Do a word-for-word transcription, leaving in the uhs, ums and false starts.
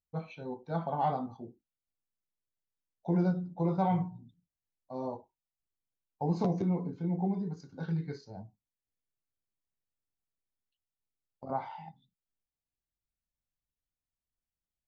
وحشه وبتاع، فراح قعد عند اخوه. كل ده كل ده طبعا. اه. هو بص، هو فيلم الفيلم كوميدي، بس في الاخر ليه قصه يعني. فراح.